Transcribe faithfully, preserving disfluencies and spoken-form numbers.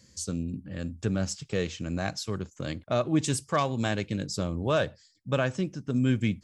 and, and domestication and that sort of thing, uh, which is problematic in its own way. But I think that the movie